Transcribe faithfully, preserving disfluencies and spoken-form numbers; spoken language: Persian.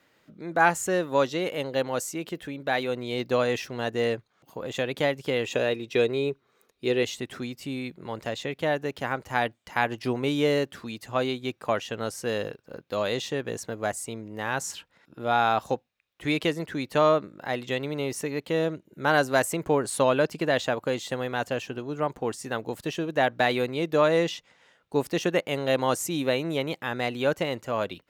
بحث واژه انغماسی که تو این بیانیه داعش اومده، خب اشاره کردی که ارشاد علیجانی یه رشته توییتی منتشر کرده که هم تر ترجمه توییت های یک کارشناس داعشه به اسم وسیم نصر و خب توی یکی از این توییت ها علیجانی می نویسه که من از وسیم پر سوالاتی که در شبکه‌های اجتماعی مطرح شده بود رو هم پرسیدم. گفته شده در بیانیه داعش گفته شده انغماسی و این یعنی عملیات انتحاری.